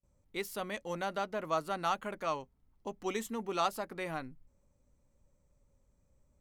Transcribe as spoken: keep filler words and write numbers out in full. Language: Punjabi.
ਇਸ ਸਮੇਂ ਉਨ੍ਹਾਂ ਦਾ ਦਰਵਾਜ਼ਾ ਨਾ ਖੜਕਾਓ। ਉਹ ਪੁਲਿਸ ਨੂੰ ਬੁਲਾ ਸਕਦੇ ਹਨ।